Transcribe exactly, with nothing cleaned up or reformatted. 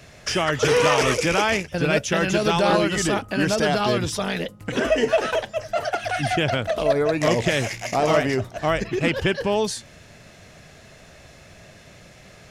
charge a dollar. Did I? And Did an, I charge a dollar? dollar to si- and another dollar did. to sign it. Yeah. Oh, here we go. Okay. I All love right. you. All right. Hey, pit bulls.